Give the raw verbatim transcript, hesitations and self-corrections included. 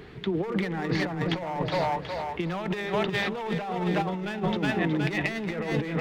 to organize some talks in order to slow down the momentum and anger of the